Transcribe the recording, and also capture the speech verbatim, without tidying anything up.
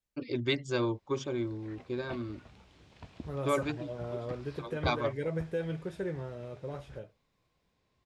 البيتزا والكشري وكده م- لا بتوع الصراحة البيت مش والدتي بتعمل، بصراحة. جربت تعمل كشري ما طلعش حلو.